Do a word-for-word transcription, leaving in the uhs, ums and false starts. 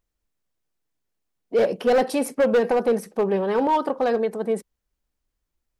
É, que ela tinha esse problema, estava tendo esse problema, né? Uma outra colega minha estava tendo esse